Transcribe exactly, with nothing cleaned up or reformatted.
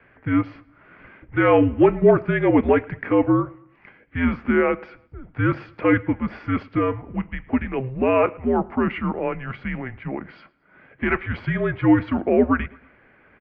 this. Now, one more thing I would like to cover is that this type of a system would be putting a lot more pressure on your ceiling joists. And if your ceiling joists are already